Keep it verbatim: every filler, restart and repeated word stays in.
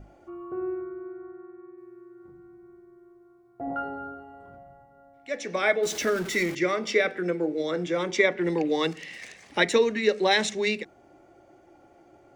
Get your Bibles, turn to John chapter number one. John chapter number one. I told you last week